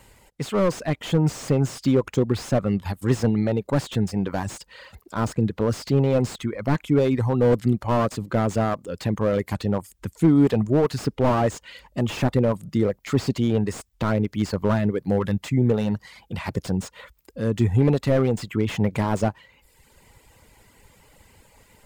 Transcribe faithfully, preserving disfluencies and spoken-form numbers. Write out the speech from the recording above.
Israel's actions since the October seventh have risen many questions in the West, asking the Palestinians to evacuate whole northern parts of Gaza, temporarily cutting off the food and water supplies, and shutting off the electricity in this tiny piece of land with more than two million inhabitants. Uh, the humanitarian situation in Gaza